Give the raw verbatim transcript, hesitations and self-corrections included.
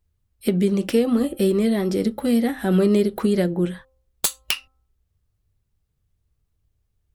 Ebinika emwe eine erangi erikwera hamwe n'erikwiragura.